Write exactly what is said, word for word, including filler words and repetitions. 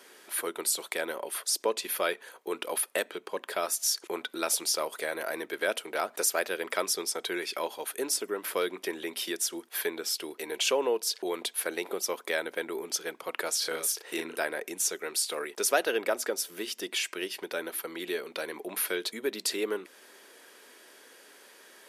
Folg uns doch gerne auf Spotify und auf Apple Podcasts und lass uns da auch gerne eine Bewertung da. Des Weiteren kannst du uns natürlich auch auf Instagram folgen. Den Link hierzu findest du in den Shownotes und verlinke uns auch gerne, wenn du unseren Podcast hörst, in deiner Instagram-Story. Des Weiteren ganz, ganz wichtig, sprich mit deiner Familie und deinem Umfeld über die Themen